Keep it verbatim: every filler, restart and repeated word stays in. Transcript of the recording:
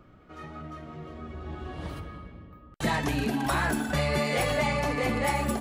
Jadi manten.